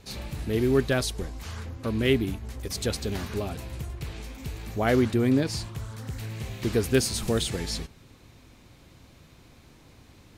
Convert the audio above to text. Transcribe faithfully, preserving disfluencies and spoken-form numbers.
Maybe we're desperate, or maybe it's just in our blood. Why are we doing this? Because this is horse racing.